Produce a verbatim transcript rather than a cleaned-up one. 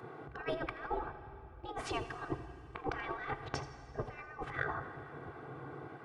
Where you go? Big circle, and I left.